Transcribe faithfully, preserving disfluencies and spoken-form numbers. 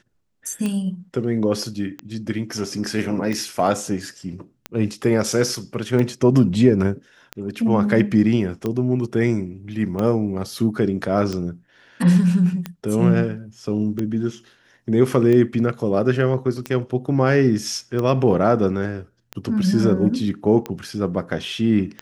Sim. Também gosto de, de drinks assim que sejam mais fáceis, que a gente tem acesso praticamente todo dia, né? Tipo uma Uhum. caipirinha, todo mundo tem limão, açúcar em casa, né? Então Sim. é, são bebidas, que nem eu falei, pina colada já é uma coisa que é um pouco mais elaborada, né? Tu precisa leite Uhum. de coco, precisa abacaxi.